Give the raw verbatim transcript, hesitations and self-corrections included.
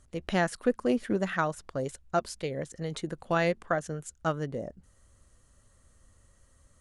They passed quickly through the house place upstairs and into the quiet presence of the dead.